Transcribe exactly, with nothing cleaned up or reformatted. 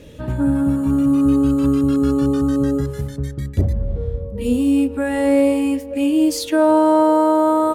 Be brave, be strong.